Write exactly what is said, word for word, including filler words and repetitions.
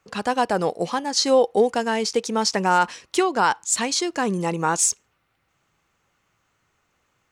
方々のお話をお伺いしてきましたが、今日が最終回になります。